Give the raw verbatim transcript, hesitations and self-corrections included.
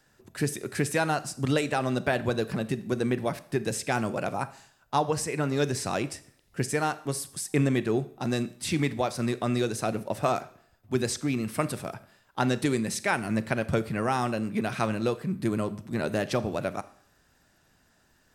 Christi- Christiana would lay down on the bed where they kind of did, where the midwife did the scan or whatever. I was sitting on the other side. Christiana was in the middle, and then two midwives on the on the other side of, of her with a screen in front of her, and they're doing the scan and they're kind of poking around and, you know, having a look and doing all, you know, their job or whatever.